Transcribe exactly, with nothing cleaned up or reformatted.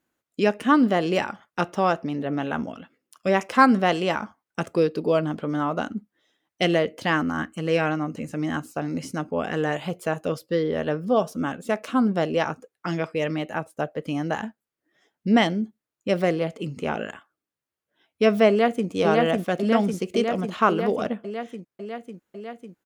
jag kan välja att ta ett mindre mellanmål. Och jag kan välja att gå ut och gå den här promenaden. Eller träna, eller göra någonting som min ätstörning lyssnar på. Eller hetsäta och spy, eller vad som helst. Så jag kan välja att engagera mig i ett ätstört beteende. Men jag väljer att inte göra det. Jag väljer att inte göra det för att långsiktigt om ett halvår